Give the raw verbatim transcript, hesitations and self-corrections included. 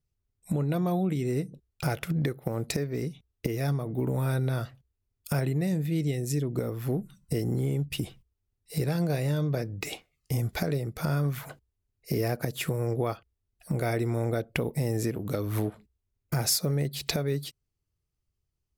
Munnamawulire atudde ku ntebe ey'amagulu ana. Alina enviiri enzirugavu ennyimpi era ng'ayambadde empale empanvu eya kacungwa ng'ali mu ngatto enzirugavu. Asoma ekitabo eki